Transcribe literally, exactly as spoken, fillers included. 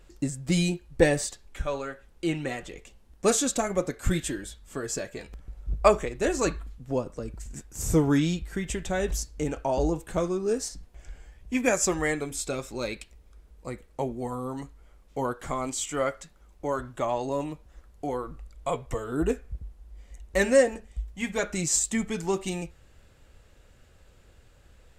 is the best color in Magic. Let's just talk about the creatures for a second. Okay, there's like, what, like th three creature types in all of Colorless? You've got some random stuff like, like a worm, or a construct, or a golem, or a bird. And then you've got these stupid looking